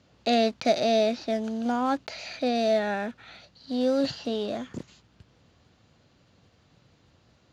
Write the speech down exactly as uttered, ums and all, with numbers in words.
It is not here, you see.